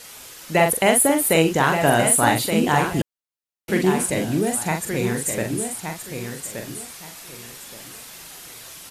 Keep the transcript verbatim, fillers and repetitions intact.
That's S S A dot gov slash V I P. Produced at U S taxpayer expense.